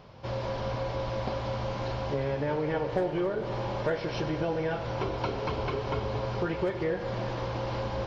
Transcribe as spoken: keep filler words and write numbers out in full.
And now we have a full dewar. Pressure should be building up pretty quick here.